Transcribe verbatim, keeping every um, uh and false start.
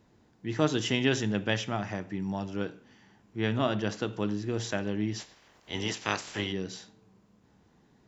because the changes in the benchmark have been moderate we have not adjusted political salaries in these past three years